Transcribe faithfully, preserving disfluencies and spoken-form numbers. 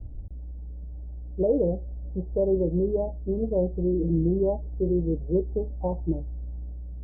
Later, he studied at New York University in New York City with Richard Offmuth.